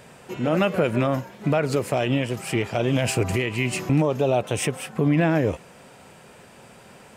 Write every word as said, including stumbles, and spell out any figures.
No na pewno bardzo fajnie, że przyjechali nas odwiedzić. Młode lata się przypominają.